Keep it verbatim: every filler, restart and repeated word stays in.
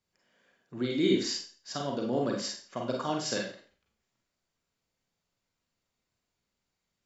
Relives some of the moments from the concert.